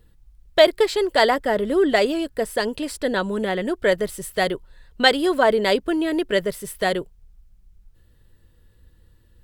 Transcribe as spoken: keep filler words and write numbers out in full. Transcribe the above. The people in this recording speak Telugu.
పెర్కషన్ కళాకారులు లయ యొక్క సంక్లిష్ట నమూనాలను ప్రదర్శిస్తారు మరియు వారి నైపుణ్యాన్ని ప్రదర్శిస్తారు.